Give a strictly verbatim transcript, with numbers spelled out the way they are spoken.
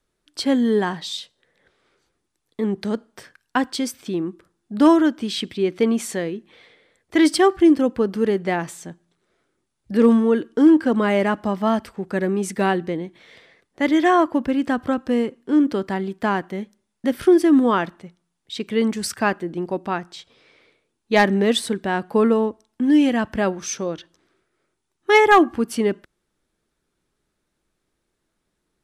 cel laș. În tot acest timp, Dorothy și prietenii săi treceau printr-o pădure deasă. Drumul încă mai era pavat cu cărămizi galbene, dar era acoperit aproape în totalitate de frunze moarte și crengi uscate din copaci, iar mersul pe acolo nu era prea ușor. Mai erau puține